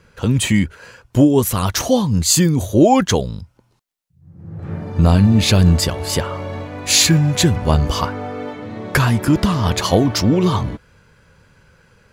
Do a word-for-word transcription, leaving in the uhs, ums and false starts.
城区播撒创新火种。南山脚下，深圳湾畔，改革大潮逐浪